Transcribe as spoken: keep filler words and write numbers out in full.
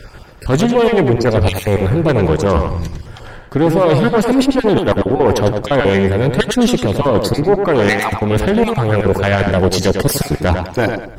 저질 모양의 문제가 발생한다는 거죠. 그래서 향후 삼십 년을 앞두고 저가 여행사는 퇴출시켜서 중고가 여행 상품을 살리는 방향으로 가야 한다고 지적했습니다. 네.